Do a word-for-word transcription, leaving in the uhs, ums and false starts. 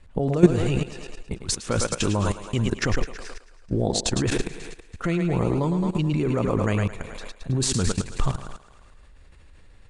Although the heat, it was the first of July in the tropics, was terrific, Crane wore a long India rubber raincoat and was smoking a pipe.